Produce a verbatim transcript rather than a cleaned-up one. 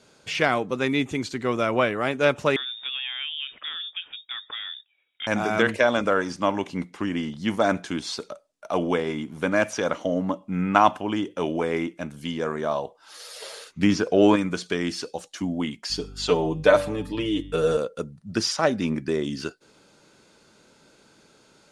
shout, but they need things to go their way, right? They're playing. And um, their calendar is not looking pretty. Juventus away, Venezia at home, Napoli away, and Villarreal. These are all in the space of two weeks. So definitely uh, deciding days.